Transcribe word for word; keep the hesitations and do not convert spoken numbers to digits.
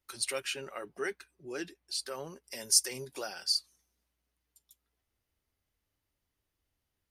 construction are brick, wood, stone, and stained glass.